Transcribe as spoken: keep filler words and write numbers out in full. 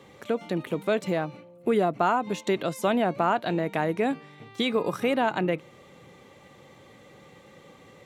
Club dem Club Voltaire. Uja Bar besteht aus Sonja Barth an der Geige, Diego Ojeda an der